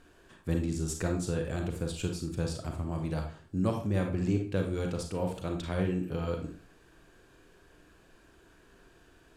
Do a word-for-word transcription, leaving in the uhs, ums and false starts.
wenn dieses ganze Erntefest, Schützenfest einfach mal wieder noch mehr belebter wird, das Dorf dran teilen, äh,